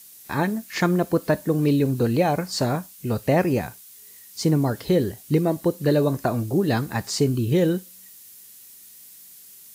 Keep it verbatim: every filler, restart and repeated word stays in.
an siyamnapu't tatlong milyong dolyar sa loterya. Sina Mark Hill, limamput dalawang taong gulang, at Cindy Hill,